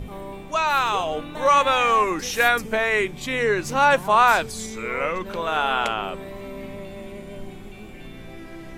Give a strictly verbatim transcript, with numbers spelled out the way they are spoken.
Wow! Bravo! Champagne! Cheers! High five! Slow clap!